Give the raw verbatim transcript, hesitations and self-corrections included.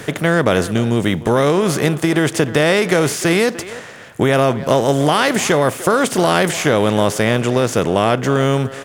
Eichner about his new movie Bros, in theaters today. Go see it. We had a, a, a live show, our first live show in Los Angeles at Lodge Room.